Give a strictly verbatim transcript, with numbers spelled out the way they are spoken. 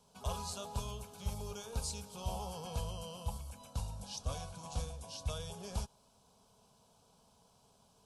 Ali zato ti mu reci to, šta je tuđe, šta je nje.